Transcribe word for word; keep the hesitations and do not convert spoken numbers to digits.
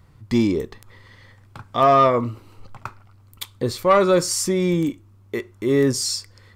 did. Um, as far as I see, it is